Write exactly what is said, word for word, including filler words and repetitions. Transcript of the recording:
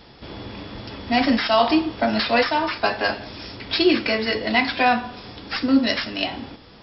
Nice and salty from the soy sauce, but the cheese gives it an extra smoothness in the end.